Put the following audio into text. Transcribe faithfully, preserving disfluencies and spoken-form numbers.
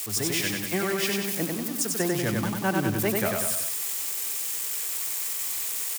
Stabilization, aeration, and infants of danger might not even think of.